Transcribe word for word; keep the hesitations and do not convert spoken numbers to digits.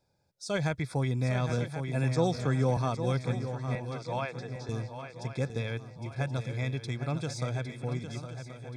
So happy for you now, so that, you and now it's all through your hard work and your desire to, to, to get there. You've had nothing handed to you, but I'm just so happy for you that you've